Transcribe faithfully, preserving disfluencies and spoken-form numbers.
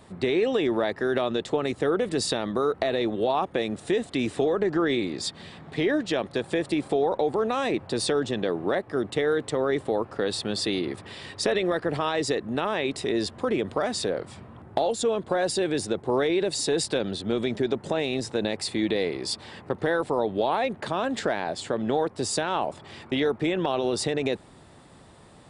Daily record on the twenty-third of December at a whopping fifty-four degrees. Pierre jumped to fifty-four overnight to surge into record territory for Christmas Eve. Setting record highs at night is pretty impressive. Also impressive is the parade of systems moving through the plains the next few days. Prepare for a wide contrast from north to south. The European model is hinting at